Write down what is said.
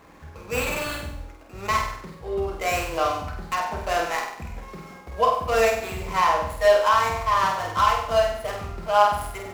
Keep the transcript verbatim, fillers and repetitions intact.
Really, Mac all day long. I prefer Mac. What phone do you have? So I have an iPhone seven Plus.